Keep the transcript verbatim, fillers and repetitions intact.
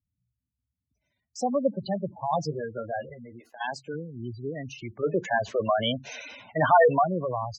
Some of the potential positives are that it may be faster, easier, and cheaper to transfer money, and higher money velocity